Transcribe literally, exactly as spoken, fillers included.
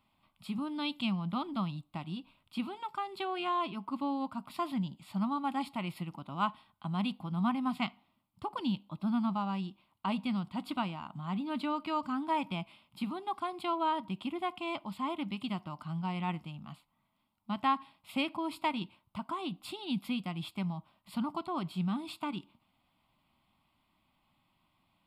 自分の意見をどんどん言ったり、自分の感情や欲望を隠さずにそのまま出したりすることはあまり好まれません。特に大人の場合、相手の立場や周りの状況を考えて、自分の感情はできるだけ抑えるべきだと考えられています。また、成功したり、高い地位についたりしても、そのことを自慢したり、